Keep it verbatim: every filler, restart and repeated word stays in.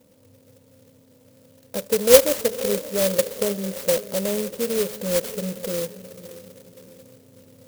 А ты можешь открыть Яндекс Алису? Она интереснее, чем ты.